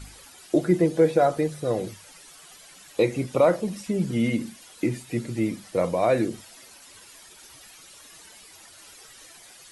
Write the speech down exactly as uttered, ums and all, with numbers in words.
O que tem que prestar atenção é que para conseguir esse tipo de trabalho,